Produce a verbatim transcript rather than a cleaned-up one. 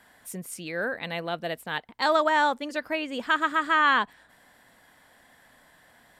sincere. And I love that it's not L O L, things are crazy, ha ha ha ha.